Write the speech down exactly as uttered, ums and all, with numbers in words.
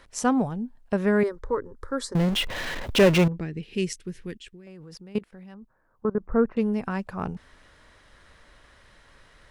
Someone, a very important personage, judging by the haste with which way was made for him, was approaching the icon.